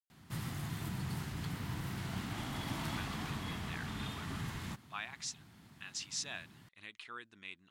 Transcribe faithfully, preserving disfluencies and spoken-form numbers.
By accident, as he said, it had carried the maiden